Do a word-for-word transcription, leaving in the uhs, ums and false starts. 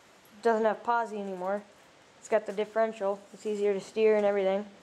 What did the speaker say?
It doesn't have posi anymore. It's got the differential. It's easier to steer and everything.